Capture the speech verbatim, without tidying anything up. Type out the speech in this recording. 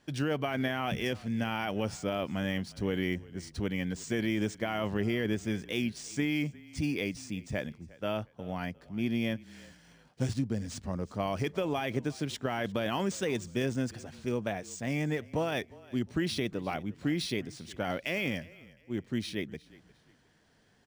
The drill by now. If not, what's up? My name's Twitty. This is Twitty in the City. This guy over here, this is H C, T H C technically, the Hawaiian comedian. Let's do business protocol. Hit the like, hit the subscribe button. I only say it's business because I feel bad saying it, but we appreciate the like, we appreciate the subscribe, and we appreciate the